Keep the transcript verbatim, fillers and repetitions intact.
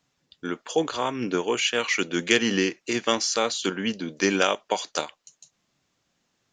Le programme de recherche de Galilée évinça celui de Della Porta.